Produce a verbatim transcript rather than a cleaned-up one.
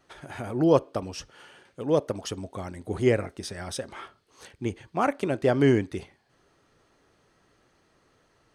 luottamus, luottamuksen mukaan niin kuin hierarkiseen asemaan. Niin markkinointi ja myynti